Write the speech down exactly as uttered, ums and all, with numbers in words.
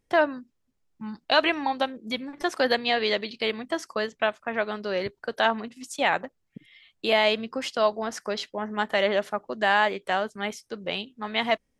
Então, hum, eu abri mão da- de muitas coisas da minha vida, abdiquei de muitas coisas pra ficar jogando ele, porque eu tava muito viciada. E aí me custou algumas coisas, tipo umas matérias da faculdade e tal, mas tudo bem, não me arrependo.